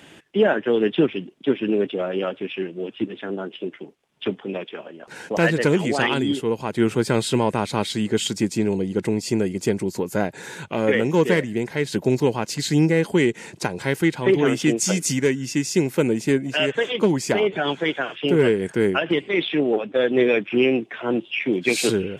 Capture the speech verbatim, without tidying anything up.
第二周的就是就是那个九二一，就是我记得相当清楚，就碰到九二一。但是整体上按理说的话，就是说像世贸大厦是一个世界金融的一个中心的一个建筑所在，呃，能够在里边开始工作的话，其实应该会展开非常多的一些积极的一些兴奋的一些一些构想，非常非常兴奋。对对，而且这是我的那个 dream come true， 就是